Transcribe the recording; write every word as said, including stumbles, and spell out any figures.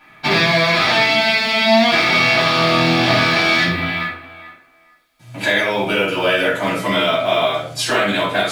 Okay, I got a little bit of delay there coming from a uh, Strymon kind of